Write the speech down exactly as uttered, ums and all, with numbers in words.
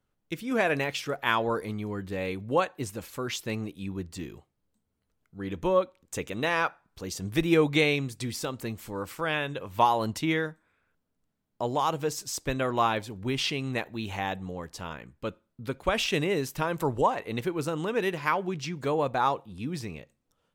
If you had an extra hour in your day, what is the first thing that you would do? Read a book, take a nap, play some video games, do something for a friend, volunteer. A lot of us spend our lives wishing that we had more time. But the question is, time for what? And if it was unlimited, how would you go about using it?